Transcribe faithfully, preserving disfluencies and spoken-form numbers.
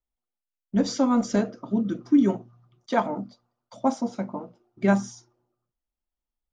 neuf cent vingt-sept route de Pouillon, quarante, trois cent cinquante, Gasse